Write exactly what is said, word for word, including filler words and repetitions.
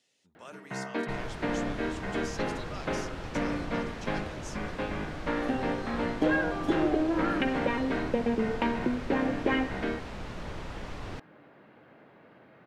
Buttery soft cashmere sweaters for just sixty bucks. Italian leather jackets.